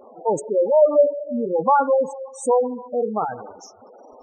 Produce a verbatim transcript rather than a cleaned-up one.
ostrogodos y romanos son hermanos.